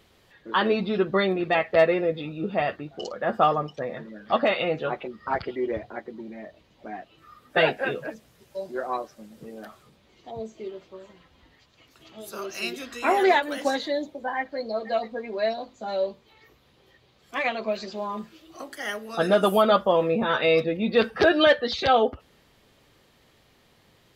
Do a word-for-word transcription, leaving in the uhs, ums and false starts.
I need you to bring me back that energy you had before. That's all I'm saying. Okay, Angel. I can I can do that. I can do that. But thank you. You're awesome. Yeah. That was beautiful. That was so really Angel, do you I don't really have any questions because I actually know Doe pretty well. So I got no questions for him. Okay. Well, another one up on me, huh, Angel? You just couldn't let the show